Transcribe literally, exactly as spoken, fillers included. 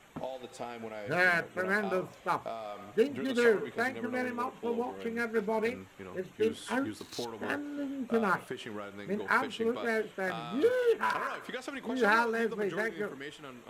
all the time when I. Yeah, you know, tremendous stuff. Um, Thank you, do. Thank you very much for watching, everybody. And, you know, it's been use, use the outstanding tonight. Uh, fishing rather than go fishing. But, uh, I don't know if you guys have any questions. Leave the majority of the information on.